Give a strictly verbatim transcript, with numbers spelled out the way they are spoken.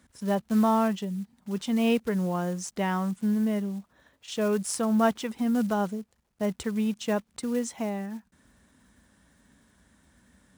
so that the margin, which an apron was, down from the middle, showed so much of him above it that to reach up to his hair